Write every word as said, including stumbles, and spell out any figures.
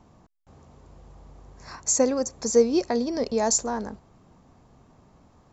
салют позови алину и аслана